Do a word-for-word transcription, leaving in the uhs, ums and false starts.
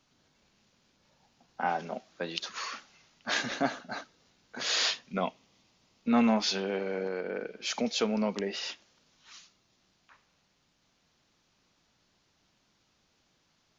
Ah non, pas du tout. Non, non, non, je, je compte sur mon anglais.